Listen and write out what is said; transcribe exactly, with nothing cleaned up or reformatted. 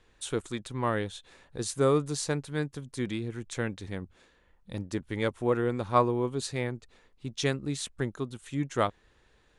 swiftly to Marius, as though the sentiment of duty had returned to him, and dipping up water in the hollow of his hand, he gently sprinkled a few drops